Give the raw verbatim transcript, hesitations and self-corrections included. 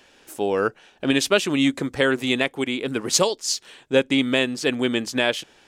For, I mean, especially when you compare the inequity in the results that the men's and women's national